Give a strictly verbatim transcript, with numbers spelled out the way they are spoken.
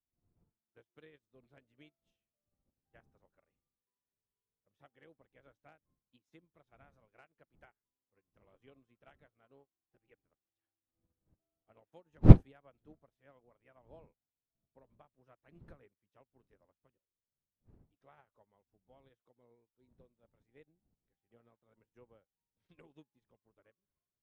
Després d'onze anys i mig, ja estàs al carrer. Em sap greu perquè has estat i sempre seràs el gran capità, però entre lesions i traques, nano, t'havíem de marxar. En el fons ja confiava en tu per ser el guardià del gol, però em va posar tan calent fitxar el porter de l'Espanyol. I clar, com el futbol és com el Clinton de president, que si n'hi ha un altre més jove, no ho dubtis que el portarem,